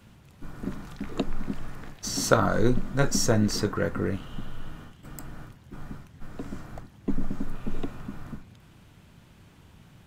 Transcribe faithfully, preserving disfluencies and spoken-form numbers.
So let's send Sir Gregory.